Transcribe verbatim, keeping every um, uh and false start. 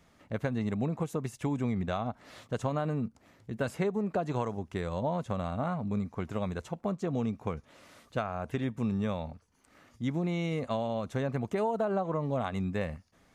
에프엠 댕진의 모닝콜 서비스 조우종입니다. 자, 전화는 일단 세 분까지 걸어볼게요. 전화 모닝콜 들어갑니다. 첫 번째 모닝콜. 자, 드릴 분은요. 이분이 어 저희한테 뭐 깨워달라고 그런 건 아닌데